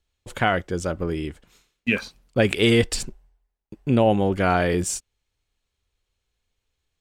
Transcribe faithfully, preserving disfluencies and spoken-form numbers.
characters, I believe. Yes. Like eight normal guys,